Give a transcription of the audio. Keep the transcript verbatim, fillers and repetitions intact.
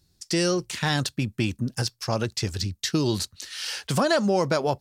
still can't be beaten as productivity tools. To find out more about what